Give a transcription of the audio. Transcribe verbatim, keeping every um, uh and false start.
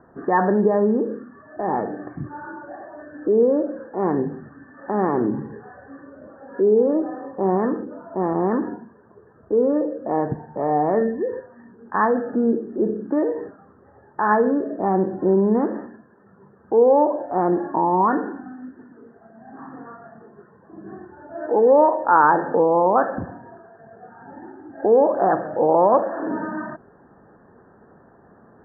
क्या बन गया ये? Eight, A N, N, A M M, A S as, I T it, I N in, O N on, O R और, O F of,